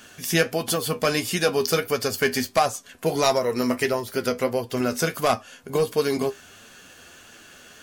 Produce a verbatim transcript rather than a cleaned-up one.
Sia podczas panichida, bo crkva ta sveti spas, poglavarov na makedonskата православна црква, господин Го